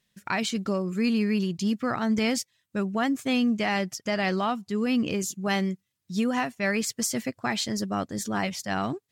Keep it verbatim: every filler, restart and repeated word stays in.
I should go really, really deeper on this. But one thing that, that I love doing is when you have very specific questions about this lifestyle,